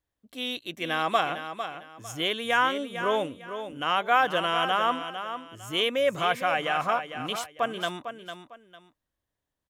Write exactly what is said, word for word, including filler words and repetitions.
Cookie इति नाम ज़ेलियाङ्ग्रोङ्ग् नागाजनानां ज़ेमेभाषायाः निष्पन्नम्।